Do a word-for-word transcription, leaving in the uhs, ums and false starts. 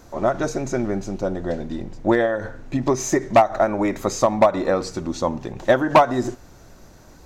Well, not just in Saint Vincent and the Grenadines, where people sit back and wait for somebody else to do something. Everybody's